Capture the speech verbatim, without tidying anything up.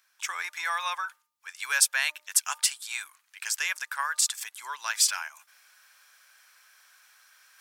Troy A P R lover, with U S Bank, it's up to you because they have the cards to fit your lifestyle.